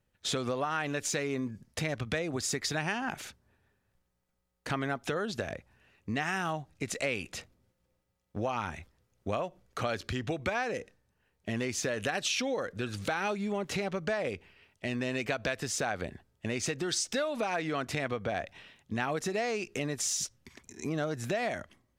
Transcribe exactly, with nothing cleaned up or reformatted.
So the line, let's say in Tampa Bay, was six and a half coming up Thursday. Now it's eight. Why? Well, because people bet it. And they said, that's short. There's value on Tampa Bay. And then it got bet to seven. And they said, there's still value on Tampa Bay. Now it's at eight, and it's, you know, it's there.